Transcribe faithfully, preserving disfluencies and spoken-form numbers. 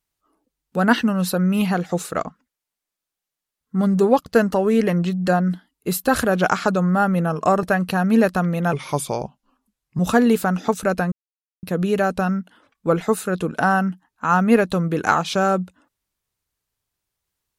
ونحن نسميها الحفرة. منذ وقت طويل جدا استخرج أحد ما من الأرض كاملة من الحصى، مخلفا حفرة كبيرة، والحفرة الآن عامرة بالأعشاب